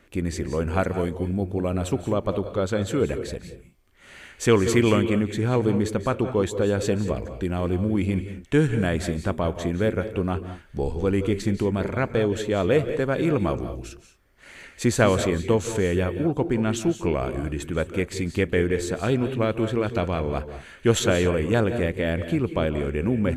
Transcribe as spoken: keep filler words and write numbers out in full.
Kini silloin harvoin kun mukulana suklaapatukkaa sain syödäkseni. Se oli silloinkin yksi halvimmista patukoista ja sen valttina oli muihin töhnäisiin tapauksiin verrattuna vohvelikeksin tuoma rapeus ja lehtevä ilmavuus. Sisäosien toffee ja ulkopinnan suklaa yhdistyvät keksin kepeydessä ainutlaatuisella tavalla, jossa ei ole jälkeäkään kilpailijoiden umme